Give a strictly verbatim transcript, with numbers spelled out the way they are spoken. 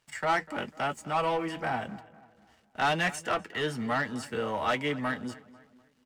track, but that's not always bad. Uh, next up is Martinsville. I gave Martins